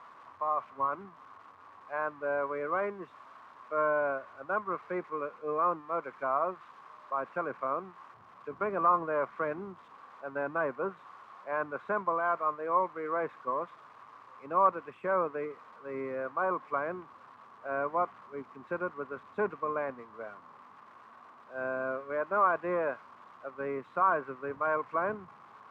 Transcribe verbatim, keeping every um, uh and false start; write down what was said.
past one, and uh, we arranged for a number of people who own motor cars by telephone to bring along their friends and their neighbours and assemble out on the Albury Racecourse in order to show the, the uh, mail plane uh, what we considered was a suitable landing ground. Uh, we had no idea of the size of the mail plane,